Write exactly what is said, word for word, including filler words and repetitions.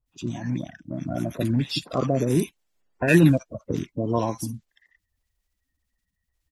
عشان يعني ما ما كملتش اربع دقايق، اقل من الترقية والله العظيم.